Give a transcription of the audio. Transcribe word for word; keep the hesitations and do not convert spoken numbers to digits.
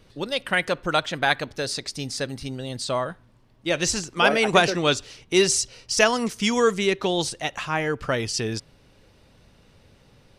Wouldn't they crank up production back up to sixteen, seventeen million S A R? Yeah, this is my well, main question was, is selling fewer vehicles at higher prices